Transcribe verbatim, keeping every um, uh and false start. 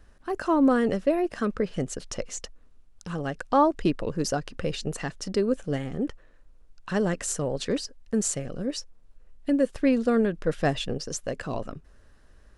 I call mine a very comprehensive taste. I like all people whose occupations have to do with land. I like soldiers and sailors, and the three learned professions, as they call them.